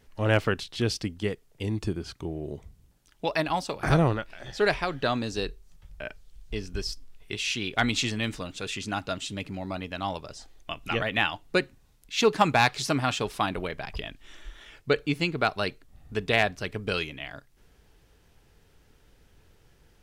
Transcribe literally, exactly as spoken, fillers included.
on efforts just to get into the school. Well, and also, how, I don't know. Sort of how dumb is it? Uh, is this? Is she? I mean, she's an influencer, so she's not dumb. She's making more money than all of us. Well, not yep. right now, but she'll come back. Somehow she'll find a way back in. But you think about like the dad's like a billionaire.